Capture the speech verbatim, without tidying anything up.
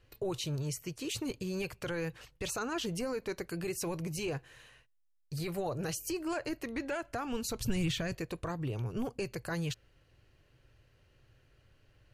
очень неэстетичны, и некоторые персонажи делают это, как говорится, вот где его настигла эта беда, там он, собственно, и решает эту проблему. Ну, это, конечно...